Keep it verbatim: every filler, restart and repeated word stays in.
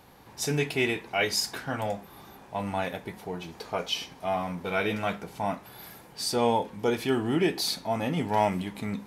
syndicated ice kernel on my Epic four G Touch, um, but I didn't like the font. So, but if you're rooted on any ROM, you can